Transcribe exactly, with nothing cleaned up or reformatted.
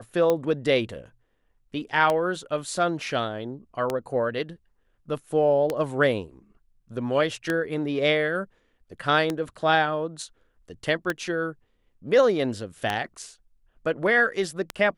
filled with data. The hours of sunshine are recorded, the fall of rain, the moisture in the air, the kind of clouds, the temperature, millions of facts. But where is the cap